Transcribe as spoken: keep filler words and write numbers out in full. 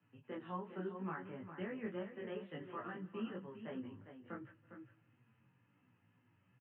and Whole Foods Market. They're your destination for unbeatable savings. From, from